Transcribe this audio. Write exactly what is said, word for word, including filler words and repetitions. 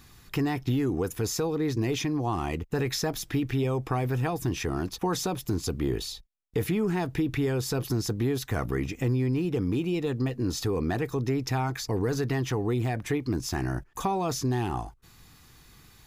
Connect you with facilities nationwide that accepts P P O private health insurance for substance abuse. If you have P P O substance abuse coverage and you need immediate admittance to a medical detox or residential rehab treatment center, call us now.